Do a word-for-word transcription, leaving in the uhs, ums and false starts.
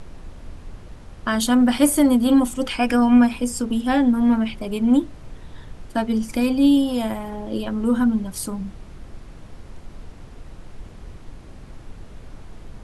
عشان بحس ان دي المفروض حاجة هم يحسوا بيها ان هم محتاجيني، فبالتالي آه، يعملوها من نفسهم.